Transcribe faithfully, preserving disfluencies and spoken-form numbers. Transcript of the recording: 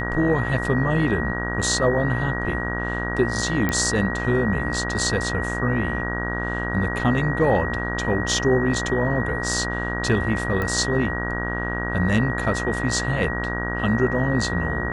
Poor heifer maiden was so unhappy that Zeus sent Hermes to set her free. And the cunning god told stories to Argus till he fell asleep, and then cut off his head, hundred eyes and all.